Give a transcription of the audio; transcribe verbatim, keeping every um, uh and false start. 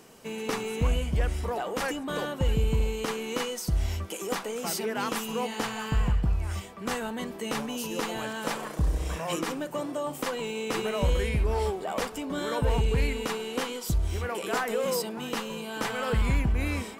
La última vez que yo te hice mía, nuevamente mía. Y dime cuándo fue la última vez que yo te hice mía,